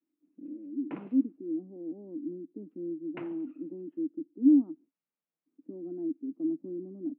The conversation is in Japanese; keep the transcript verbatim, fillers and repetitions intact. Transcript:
えー、モビリティの方を向いて政治が動いていくっていうのはしょうがないっていうか、まあ、そういうものな